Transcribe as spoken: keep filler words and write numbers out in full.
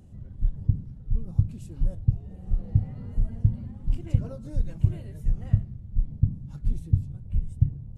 これがはっきりしてるね。綺麗。力強いね。綺麗ですよね。はっきりしてるし。